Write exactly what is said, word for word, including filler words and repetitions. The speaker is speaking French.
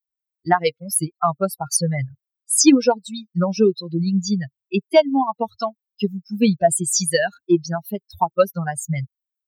La réponse est un post par semaine. Si aujourd'hui, l'enjeu autour de LinkedIn est tellement important que vous pouvez y passer six heures, eh bien faites trois posts dans la semaine.